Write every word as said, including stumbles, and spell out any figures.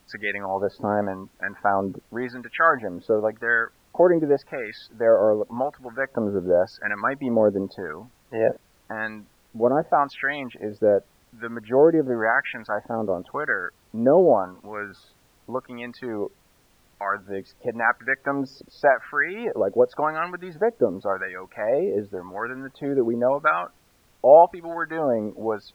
investigating all this time and, and found reason to charge him. So, like, there, according to this case, there are multiple victims of this, and it might be more than two. Yeah. And what I found strange is that the majority of the reactions I found on Twitter, no one was looking into, are the kidnapped victims set free? Like, what's going on with these victims? Are they okay? Is there more than the two that we know about? All people were doing was